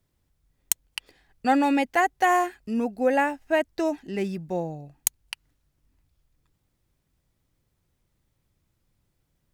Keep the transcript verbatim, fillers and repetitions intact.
Nɔnɔmetata nogo la ƒe to le yibɔ.